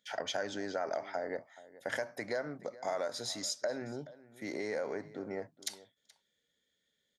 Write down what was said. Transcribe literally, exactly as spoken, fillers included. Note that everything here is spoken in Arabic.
مش مش عايزه يزعل او حاجه، فخدت جنب على اساس يسالني في ايه او ايه الدنيا.